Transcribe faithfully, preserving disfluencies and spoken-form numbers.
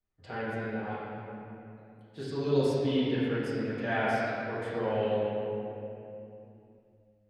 times than not. Just a little speed difference in the cast works for all